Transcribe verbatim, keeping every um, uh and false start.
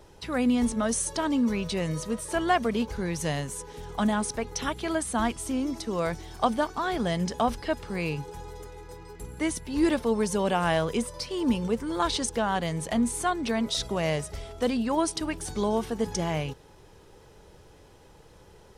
Mediterranean's most stunning regions with celebrity cruises on our spectacular sightseeing tour of the island of Capri. This beautiful resort isle is teeming with luscious gardens and sun-drenched squares that are yours to explore for the day.